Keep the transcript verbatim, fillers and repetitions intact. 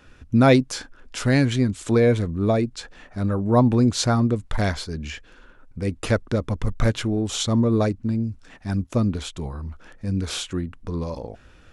Night, transient flares of light, and a rumbling sound of passage. They kept up a perpetual summer lightning and thunderstorm in the street below.